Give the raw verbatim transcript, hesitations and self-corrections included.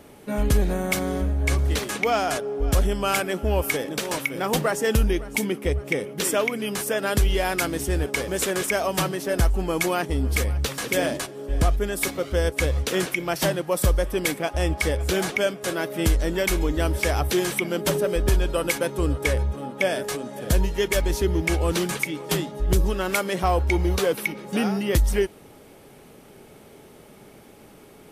Okay, what? Ohimane huofe. Na hu brase nu ne kumi keke. Bisa wunim se na nu ya na me se ne pe. Me se ne se o ma me hye na kuma mu ahenche. Yeah. Wapene so pepepe. Enti ma hye ne boso bete me nka enche. Pempem na twin enya nu monyam hye. Afen so me mpese me de ne do ne betonte. Yeah. Ani je bia be hye mu mu onu nti. Eh, mi hu na na me ha opo mi wura fi. Mi ni akire